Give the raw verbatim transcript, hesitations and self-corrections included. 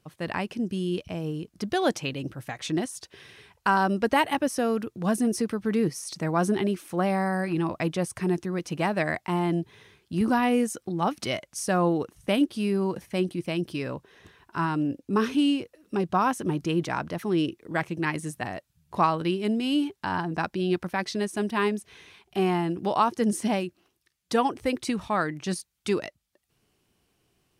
that I can be a debilitating perfectionist. Um, but that episode wasn't super produced. There wasn't any flair. You know, I just kind of threw it together and you guys loved it. So thank you, thank you, thank you. Um, my my boss at my day job definitely recognizes that quality in me uh, about being a perfectionist sometimes, and will often say, don't think too hard, just do it.